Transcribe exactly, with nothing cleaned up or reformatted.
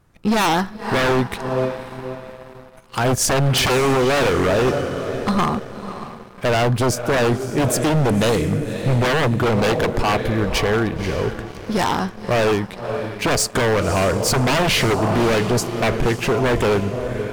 Yeah. Like, I send Cheryl a letter, right? Uh-huh. And I'm just like, it's in the name. You know I'm going to make a popular cherry joke. Yeah. Like, just going hard. So my shirt would be like just a picture, like a